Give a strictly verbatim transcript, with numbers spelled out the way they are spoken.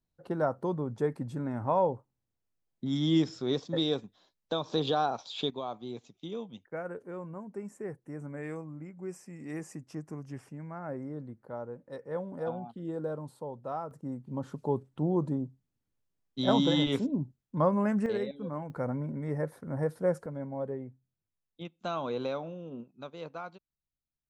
Aquele ator do Jake Gyllenhaal, Isso, esse mesmo. Então, você já chegou a ver esse filme? cara, eu não tenho certeza, mas eu ligo esse, esse título de filme a ele, cara. É, é um, é um Ah, que ele era um soldado que, que machucou tudo e... É um trem isso. assim? Mas eu não lembro direito, É, não, cara. Me, me ref- refresca a memória aí. então, ele é um, na verdade,